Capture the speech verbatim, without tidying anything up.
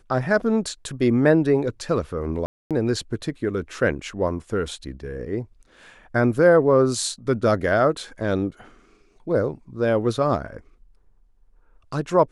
I happened to be mending a telephone line in this particular trench one thirsty day, and there was the dugout, and, well, there was I. I dropped